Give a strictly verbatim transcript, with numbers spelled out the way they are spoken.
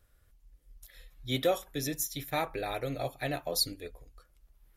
Jedoch besitzt die Farbladung auch eine Außenwirkung.